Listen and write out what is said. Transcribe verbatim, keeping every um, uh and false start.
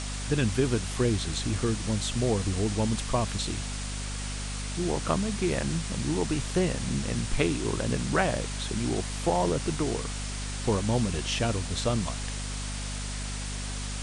Then in vivid phrases he heard once more the old woman's prophecy. "You will come again, and you will be thin and pale and in rags, and you will fall at the door." For a moment it shadowed the sunlight.